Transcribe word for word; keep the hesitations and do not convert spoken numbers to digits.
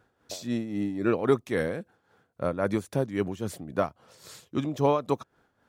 씨를 어렵게 라디오 스타디오에 모셨습니다. 요즘 저와 또